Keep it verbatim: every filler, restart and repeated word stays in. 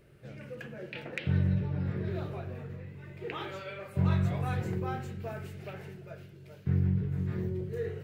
Bate, bate, bate, bate, bate, bate.